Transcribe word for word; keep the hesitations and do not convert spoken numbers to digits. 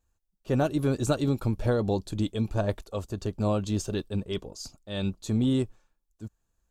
cannot even is not even comparable to the impact of the technologies that it enables. And to me, the